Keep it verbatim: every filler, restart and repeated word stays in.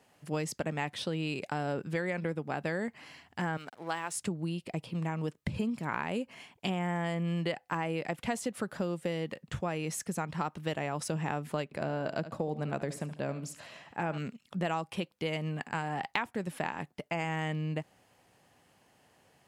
voice, but I'm actually uh, very under the weather. Um, last week I came down with pink eye, and I, I've tested for COVID twice because on top of it, I also have like a, a cold and other symptoms um, that all kicked in uh, after the fact. And